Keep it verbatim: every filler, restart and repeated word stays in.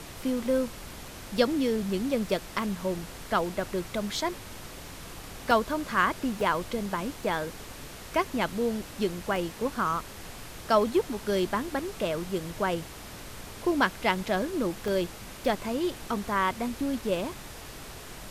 phiêu lưu, giống như những nhân vật anh hùng cậu đọc được trong sách. Cậu thông thả đi dạo trên bãi chợ, các nhà buôn dựng quầy của họ. Cậu giúp một người bán bánh kẹo dựng quầy. Khuôn mặt rạng rỡ nụ cười cho thấy ông ta đang vui vẻ.